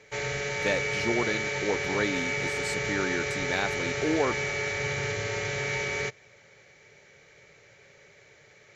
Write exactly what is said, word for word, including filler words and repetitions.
that Jordan or Brady is the superior team athlete, or